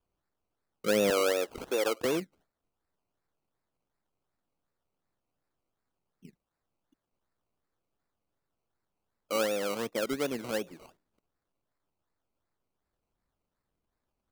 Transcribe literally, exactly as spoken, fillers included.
آه في الاختيارات طيب. آه هو تقريبا الهادي.